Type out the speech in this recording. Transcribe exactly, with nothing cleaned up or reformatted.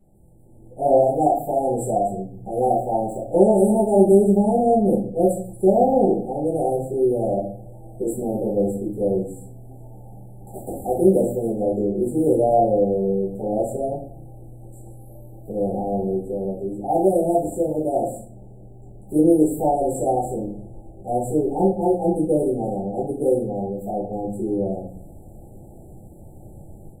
Oh, I got fire this afternoon. I got fire this afternoon. Oh, yeah, I got a day's wine on me. Let's go. I'm going to actually uh, dismantle this because I think that's what I'm going to do. It's either that or cholesterol. Yeah, I don't need to have these. I'd rather have the silver dust. Give me this fire assassin. Actually, I'm, I'm, I'm debating on it. I'm debating on it if I want to. Uh,